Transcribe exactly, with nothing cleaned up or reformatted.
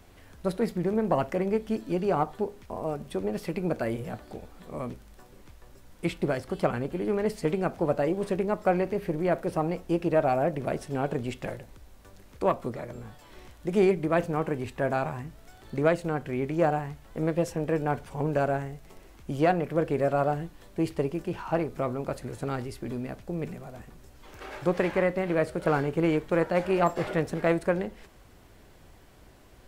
दोस्तों इस वीडियो में हम बात करेंगे कि यदि आप जो मैंने सेटिंग बताई है आपको इस डिवाइस को चलाने के लिए, जो मैंने सेटिंग आपको बताई वो सेटिंग आप कर लेते हैं, फिर भी आपके सामने एक एरर आ रहा है डिवाइस नॉट रजिस्टर्ड, तो आपको क्या करना है। देखिए एक डिवाइस नॉट रजिस्टर्ड आ रहा है, डिवाइस नॉट रेडी आ रहा है, M F S hundred not found आ रहा है, या नेटवर्क एरर आ रहा है। तो इस तरीके की हर एक प्रॉब्लम का सलूशन आज इस वीडियो में आपको मिलने वाला है। दो तरीके रहते हैं डिवाइस को चलाने के लिए, एक तो रहता है कि आप एक्सटेंशन का यूज़ कर लें,